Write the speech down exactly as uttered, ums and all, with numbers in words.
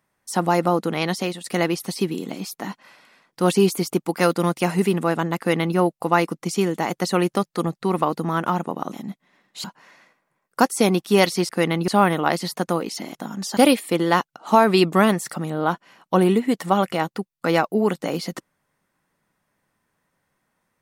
vaivautuneina seisoskelevista siviileistä. Tuo siististi pukeutunut ja hyvinvoivan näköinen joukko vaikutti siltä, että se oli tottunut turvautumaan arvovalleen. Katseeni kiersisköinen saarnilaisesta toiseetaansa. Sheriffillä Harvey Branscomilla oli lyhyt valkea tukka ja uurteiset